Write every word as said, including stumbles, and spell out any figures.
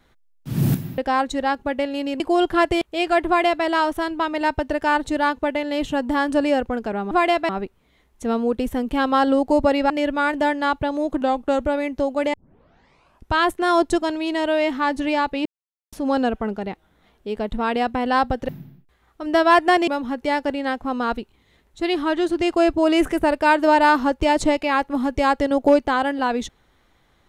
પત્રકાર ચિરાગ પટેલની નિકોલ ખાતે એક અઠવાડિયા પહેલા અવસાન પામેલા પત્રકાર ચિરાગ પટેલને શ્રદ્ધાંજલિ અર્પણ કરવામાં અઠવાડિયા આવી, જેમાં મોટી સંખ્યામાં લોકો પરિવાર નિર્માણ દળના પ્રમુખ ડોક્ટર પ્રવીણ તોગડિયા પાસના ઉચ્ચ કન્વીનરોએ હાજરી આપી સુમન અર્પણ કર્યા. એક અઠવાડિયા પહેલા પત્ર અમદાવાદના નિગમ હત્યા કરી નાખવામાં આવી, જેની હજુ સુધી કોઈ પોલીસ કે સરકાર દ્વારા હત્યા છે કે આત્મહત્યા તેનું કોઈ તારણ લાવી